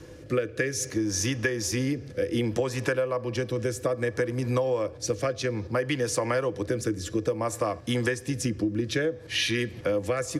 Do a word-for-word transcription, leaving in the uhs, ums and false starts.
plătesc zi de zi, impozitele la bugetul de stat ne permit nouă să facem mai bine sau mai rău, putem să discutăm asta, investiții publice și vă asigur